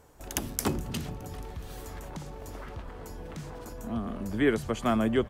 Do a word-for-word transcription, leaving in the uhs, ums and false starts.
Дверь распашная, она идет